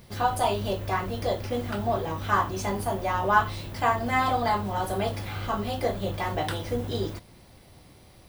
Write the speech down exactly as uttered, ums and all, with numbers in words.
เข้าใจเหตุการณ์ที่เกิดขึ้นทั้งหมดแล้วค่ะดิฉันสัญญาว่าครั้งหน้าโรงแรมของเราจะไม่ทำให้เกิดเหตุการณ์แบบนี้ขึ้นอีก